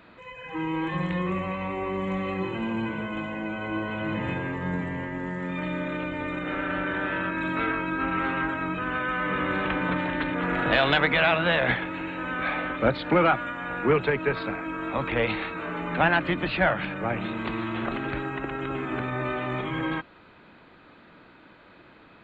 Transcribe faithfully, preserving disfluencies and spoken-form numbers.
They'll never get out of there. Let's split up. We'll take this side. Okay. Try not to hit the sheriff. Right.